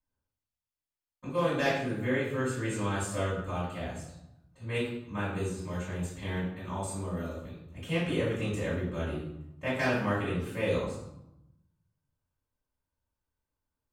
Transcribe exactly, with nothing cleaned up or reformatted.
I'm going back to the very first reason why I started the podcast, to make my business more transparent and also more relevant. I can't be everything to everybody. That kind of marketing fails.